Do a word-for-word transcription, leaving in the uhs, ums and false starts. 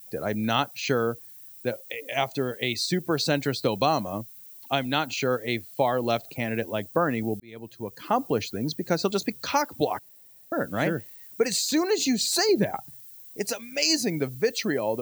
elected. I'm not sure that after a super centrist Obama, I'm not sure a far left candidate like Bernie will be able to accomplish things because he'll just be cockblocked, right? Sure. But as soon as you say that, it's amazing the vitriol that